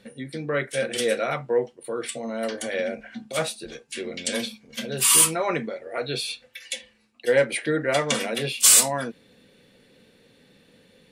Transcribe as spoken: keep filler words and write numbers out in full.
You can break that head. I broke the first one I ever had. Busted it doing this. I just didn't know any better. I just grabbed a screwdriver and I just darned